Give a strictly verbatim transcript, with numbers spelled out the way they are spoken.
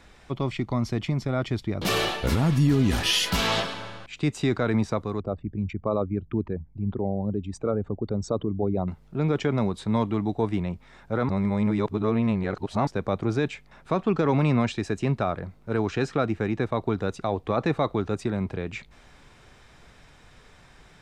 Totov și consecințele acestuia. Radio Iași. Știți care mi s-a părut a fi principala virtute dintr-o înregistrare făcută în satul Boian, lângă Cernăuț, nordul Bucovinei, patruzeci, faptul că românii noștri se țin tare, reușesc la diferite facultăți, au toate facultățile întregi,